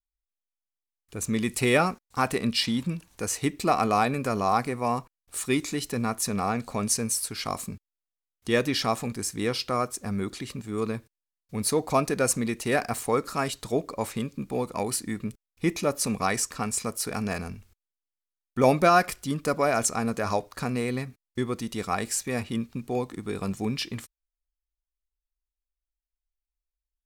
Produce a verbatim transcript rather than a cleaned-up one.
Das Militär hatte entschieden, dass Hitler allein in der Lage war, friedlich den nationalen Konsens zu schaffen, der die Schaffung des Wehrstaats ermöglichen würde, und so konnte das Militär erfolgreich Druck auf Hindenburg ausüben, Hitler zum Reichskanzler zu ernennen. Blomberg dient dabei als einer der Hauptkanäle, über die die Reichswehr Hindenburg über ihren Wunsch informiert.